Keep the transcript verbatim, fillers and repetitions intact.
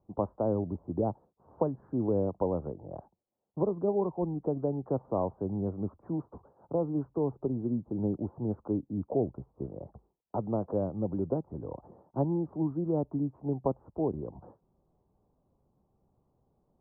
поставил бы себя в фальшивое положение. В разговорах он никогда не касался нежных чувств, разве что с презрительной усмешкой и колкостями. Однако наблюдателю они служили отличным подспорьем,